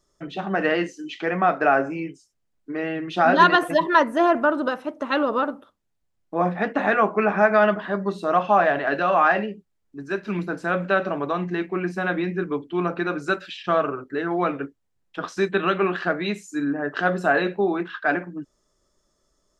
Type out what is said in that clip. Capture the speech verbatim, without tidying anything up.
مش احمد عز، مش كريم عبد العزيز، م- مش لا عادل بس امام. احمد زاهر برضو بقى في حتة حلوة برضو. هو في حته حلوه وكل حاجه، وانا بحبه الصراحه، يعني اداؤه عالي. بالذات في المسلسلات بتاعت رمضان، تلاقيه كل سنه بينزل ببطوله كده، بالذات في الشر تلاقيه هو ال- شخصيه الرجل الخبيث اللي هيتخابس عليكم ويضحك عليكم.